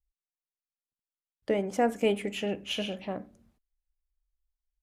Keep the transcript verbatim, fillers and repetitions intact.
对，你下次可以去吃试试看。